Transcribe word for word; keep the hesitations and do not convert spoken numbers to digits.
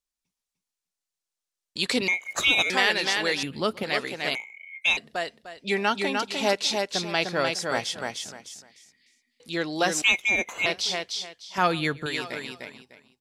You can manage where you look and everything, but you're not going to catch the micro expressions. You're less catch how you're breathing.